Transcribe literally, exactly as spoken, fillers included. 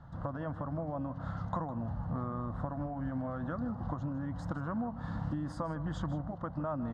Продаємо формовану крону, формуємо ялинку, кожен рік стрижемо і найбільше був попит на неї.